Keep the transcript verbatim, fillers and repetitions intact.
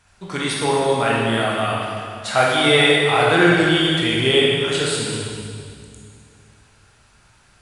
그리스도로 말미암아 자기의 아들들이 되게 하셨습니다.